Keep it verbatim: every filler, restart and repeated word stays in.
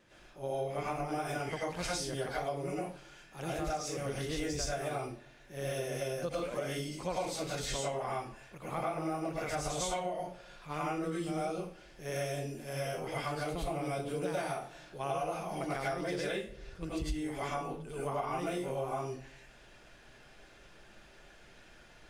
oo waxaan rabnaa inaan xog rasmi ah ka abuurno arrintaasina waxay keenaysaa inaan dadku ay call centers soo wacaan waxaan rabnaa markaas la soo waco waxaan looga yimaado waxaan kala tusaanaa dowladaha walaalaha oo markaa ma jiray runtii waxaan u wacanay oo aan